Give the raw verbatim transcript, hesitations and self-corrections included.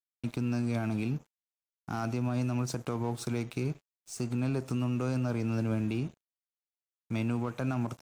ിക്കുകയാണെങ്കിൽ ആദ്യമായി നമ്മൾ set top ബോക്സിലേക്ക് സിഗ്നൽ എത്തുന്നുണ്ടോ എന്നറിയുന്നതിന് വേണ്ടി മെനു ബട്ടൺ അമർത്തി